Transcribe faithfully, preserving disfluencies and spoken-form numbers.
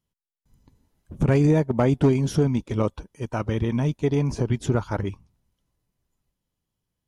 Fraideak bahitu egin zuen Mikelot, eta bere nahikeriaren zerbitzura jarri.